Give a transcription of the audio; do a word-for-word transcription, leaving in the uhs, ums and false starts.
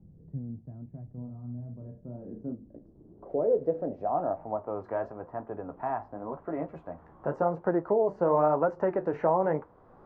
tune soundtrack going on there, but it's a, it's a it's quite a different genre from what those guys have attempted in the past, and it looks pretty interesting. That sounds pretty cool. So uh, let's take it to Sean and